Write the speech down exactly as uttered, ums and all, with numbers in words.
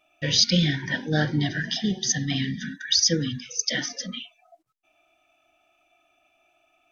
Understand that love never keeps a man from pursuing his destiny.